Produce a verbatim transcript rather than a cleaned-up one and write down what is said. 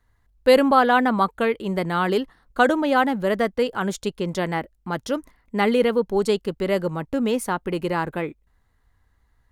பெரும்பாலான மக்கள் இந்த நாளில் கடுமையான விரதத்தை அனுஷ்டிக்கின்றனர் மற்றும் நள்ளிரவு பூஜைக்குப் பிறகு மட்டுமே சாப்பிடுகிறார்கள்.